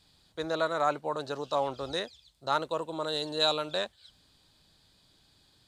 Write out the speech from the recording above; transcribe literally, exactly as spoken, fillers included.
పిందెలనే రాలిపోవడం జరుగుతూ ఉంటుంది. దాని కొరకు మనం ఏం చేయాలంటే